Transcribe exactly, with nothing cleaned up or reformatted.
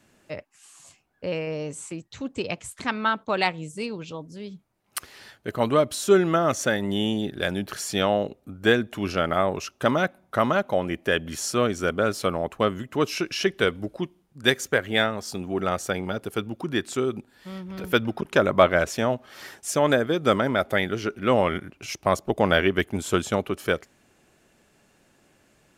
Euh, euh, c'est, tout est extrêmement polarisé aujourd'hui. Fait qu'on doit absolument enseigner la nutrition dès le tout jeune âge. Comment, comment qu'on établit ça, Isabelle, selon toi? Vu que toi, je, je sais que tu as beaucoup d'expérience au niveau de l'enseignement, tu as fait beaucoup d'études, mm-hmm. tu as fait beaucoup de collaborations. Si on avait demain matin, là, je, là, on, je pense pas qu'on arrive avec une solution toute faite.